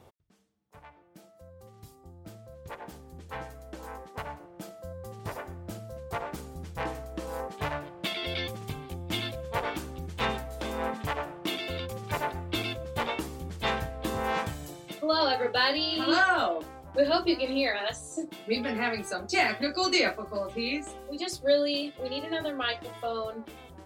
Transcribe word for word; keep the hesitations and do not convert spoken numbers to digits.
Hello, everybody. Hello. We hope you can hear us. We've been having some technical difficulties. We just really, we need another microphone.